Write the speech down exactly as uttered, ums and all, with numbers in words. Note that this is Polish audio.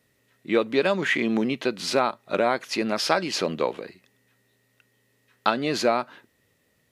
i odbiera mu się immunitet za reakcję na sali sądowej, a nie za